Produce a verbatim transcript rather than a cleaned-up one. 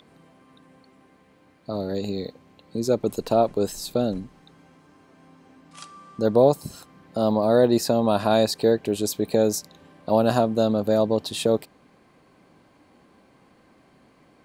Oh, right here. He's up at the top with Sven. They're both um, already some of my highest characters just because I want to have them available to showcase.